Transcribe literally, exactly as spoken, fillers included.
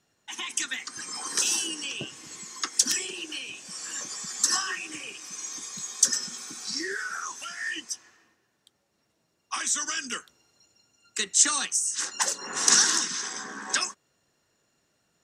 Heck of it! Eeny, meeny, miny. You wait! I surrender. Good choice.